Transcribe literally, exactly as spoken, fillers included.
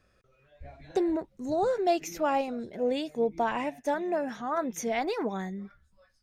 The law makes who I am illegal, but I have done no harm to anyone.